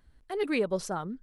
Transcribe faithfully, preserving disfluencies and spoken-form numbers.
An agreeable sum,